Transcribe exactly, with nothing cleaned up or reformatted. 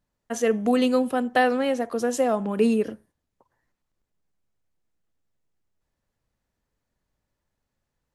hacer bullying a un fantasma y esa cosa se va a morir.